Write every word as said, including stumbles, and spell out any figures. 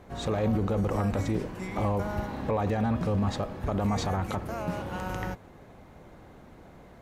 selain juga berorientasi uh, pelayanan ke masa, pada masyarakat.